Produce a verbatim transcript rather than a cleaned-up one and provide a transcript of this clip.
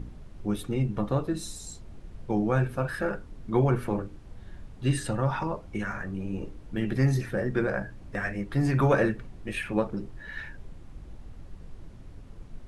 وصينية بطاطس جواها الفرخة جوه الفرن. دي الصراحة يعني مش بتنزل في قلبي بقى، يعني بتنزل جوه قلبي مش في بطني.